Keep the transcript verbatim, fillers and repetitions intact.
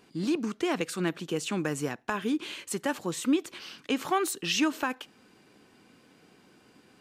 Libouté avec son application basée à Paris, c'est Afro Smith et Franz Giofach